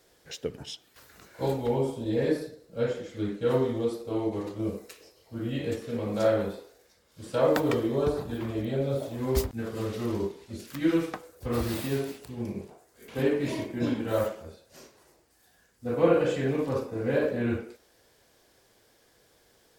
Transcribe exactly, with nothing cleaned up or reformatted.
Raštumas. Kol buvau su jais, aš išlaikiau juos tavo vardu, kurį esi man davęs. Išsaugojau juos ir nei vienas jų nepražuvo, išskyrus pražūties sūnų. Taip išsipildė raštas. Dabar aš einu pas tave ir